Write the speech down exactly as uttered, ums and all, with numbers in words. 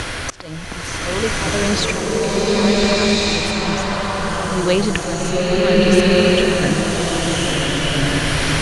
Slowly gathering strength, we waited for a small amount of speed to turn.